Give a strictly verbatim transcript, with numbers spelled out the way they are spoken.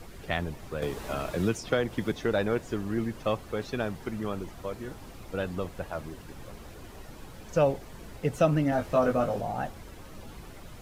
Canon play? Uh, and let's try and keep it short. I know it's a really tough question. I'm putting you on the spot here, but I'd love to have you. So it's something I've thought about a lot.